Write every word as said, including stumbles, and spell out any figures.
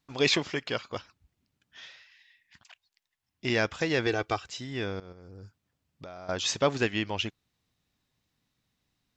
me réchauffe le cœur, quoi. Et après, il y avait la partie, euh, bah, je sais pas, vous aviez mangé.